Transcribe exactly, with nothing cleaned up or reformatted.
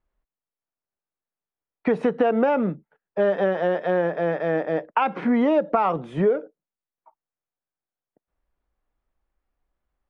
que c'était même euh, euh, euh, euh, euh, appuyé par Dieu,